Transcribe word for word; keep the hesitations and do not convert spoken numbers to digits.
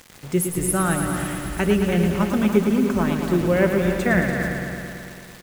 This design, adding an automated incline to wherever you turn,